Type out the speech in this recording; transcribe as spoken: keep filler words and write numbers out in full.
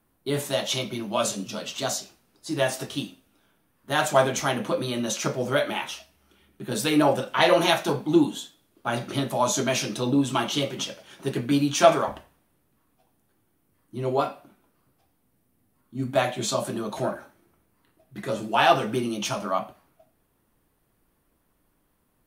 if that champion wasn't Judge Jesse. See, that's the key. That's why they're trying to put me in this triple threat match. Because they know that I don't have to lose by pinfall or submission to lose my championship. They could beat each other up. You know what? You've backed yourself into a corner. Because while they're beating each other up,